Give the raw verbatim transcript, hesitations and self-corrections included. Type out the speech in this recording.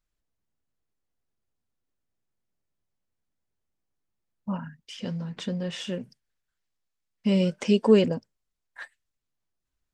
哇，天呐，真的是，哎，忒贵了。